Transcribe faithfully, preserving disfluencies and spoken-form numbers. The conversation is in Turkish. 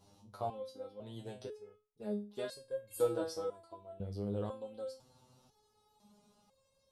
kalmaması lazım. Onu iyi denk getirmek. Yani gerçekten güzel derslerden kalman lazım. Öyle random ders